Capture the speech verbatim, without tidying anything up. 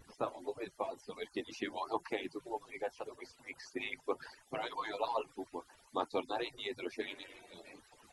stavamo come il pazzo perché dicevo ok, tu mi hai cacciato questo mixtape, però io voglio l'album, ma tornare indietro, cioè,